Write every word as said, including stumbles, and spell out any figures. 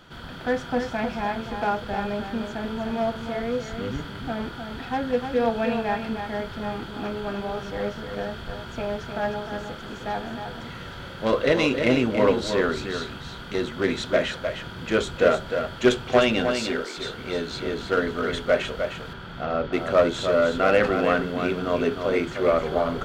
First question I have is about the nineteen seventy-one World Series. Mm-hmm. um, how did it feel winning that compared to when you won the World Series with the Saint Louis Cardinals in sixty-seven? Well, any any World Series is really special. Just uh, just playing in the series is is very very special uh, because uh, not everyone, even though they play throughout a long